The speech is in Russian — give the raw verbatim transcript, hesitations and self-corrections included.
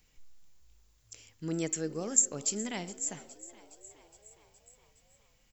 мне твой голос очень нравится